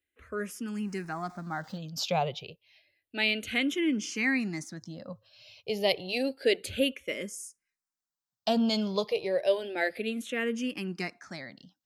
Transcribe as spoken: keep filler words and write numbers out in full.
personally develop a marketing strategy. My intention in sharing this with you is that you could take this and then look at your own marketing strategy and get clarity.